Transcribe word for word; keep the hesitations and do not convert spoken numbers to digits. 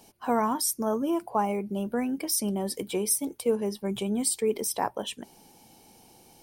Harrah slowly acquired neighboring casinos adjacent to his Virginia Street establishment.